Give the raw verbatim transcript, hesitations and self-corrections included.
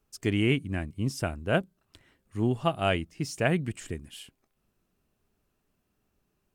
Asgariye inen insanda ruha ait hisler güçlenir.